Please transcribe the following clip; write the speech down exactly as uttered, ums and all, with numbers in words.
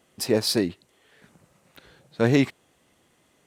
T S C. So he